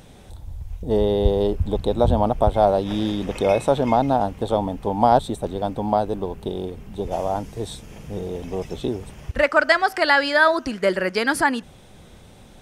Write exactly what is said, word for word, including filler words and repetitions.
Eh, lo que es la semana pasada y lo que va de esta semana, antes aumentó más y está llegando más de lo que llegaba antes eh, los residuos. Recordemos que la vida útil del relleno sanitario